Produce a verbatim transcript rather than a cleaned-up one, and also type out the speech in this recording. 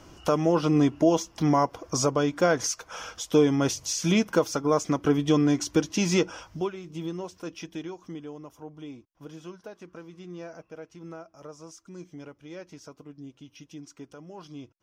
Таможенный пост МАП Забайкальск. Стоимость слитков, согласно проведенной экспертизе, более девяноста четырёх миллионов рублей. В результате проведения оперативно-розыскных мероприятий сотрудники Читинской таможни